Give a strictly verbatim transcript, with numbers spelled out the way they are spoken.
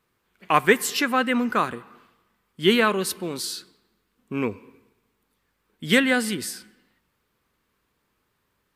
aveți ceva de mâncare? Ei au răspuns, nu. El i-a zis,